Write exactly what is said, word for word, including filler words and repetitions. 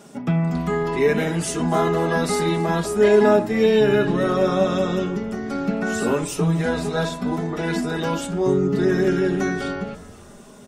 Tiene en su mano las cimas de la tierra, son suyas las cumbres de los montes.